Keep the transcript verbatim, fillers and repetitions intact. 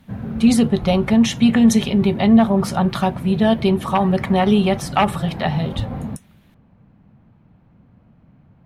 Diese Bedenken spiegeln sich in dem Änderungsantrag wider, den Frau McNally jetzt aufrechterhält.